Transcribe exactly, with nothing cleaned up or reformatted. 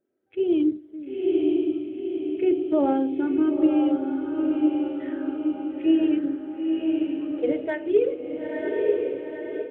que, que possa, amigo, que... ¿Quieres salir?